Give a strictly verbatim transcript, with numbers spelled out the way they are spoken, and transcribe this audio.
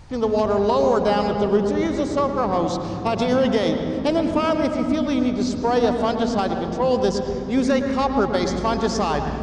the water lower down at the roots, or use a soaker hose uh, to irrigate. And then finally, if you feel that you need to spray a fungicide to control this, use a copper-based fungicide.